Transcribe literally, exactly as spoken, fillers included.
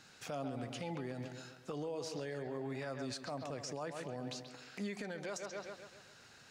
found in the Cambrian, the lowest layer where we have these complex life forms. You can invest